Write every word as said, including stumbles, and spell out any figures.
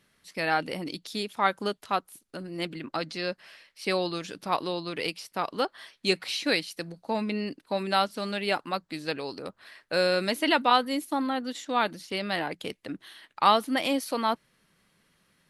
herhalde. Hani iki farklı tat, ne bileyim, acı şey olur, tatlı olur, ekşi tatlı yakışıyor işte. Bu kombin kombinasyonları yapmak güzel oluyor. Ee, mesela bazı insanlarda şu vardı, şeyi merak ettim. Ağzına en son